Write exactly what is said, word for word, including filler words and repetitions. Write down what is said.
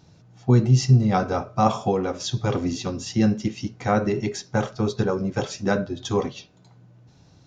Fue diseñada bajo la supervisión científica de expertos de la Universidad de Zúrich.